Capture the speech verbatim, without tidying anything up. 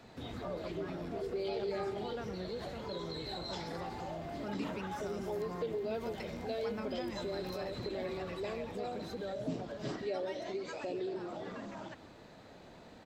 Hola, no me gusta, pero me gusta con dipping sauce. Este lugar cuando hablan en el lugar es blanca y agua cristalina.